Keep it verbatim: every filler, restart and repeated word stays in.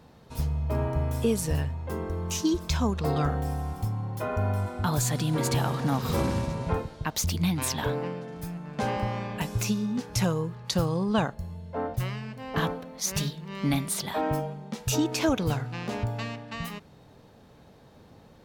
is a teetotaler. Außerdem ist er auch noch Abstinenzler. A teetotaler. Abstinenzler. Teetotaler.